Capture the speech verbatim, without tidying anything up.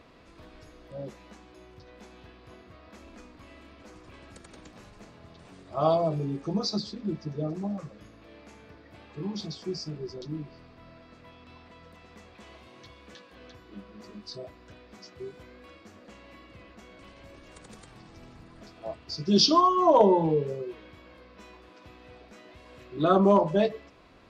Ah, mais comment ça se fait de t'aider à moi? Comment ça se fait ça, les amis? Ah, c'était chaud! La mort bête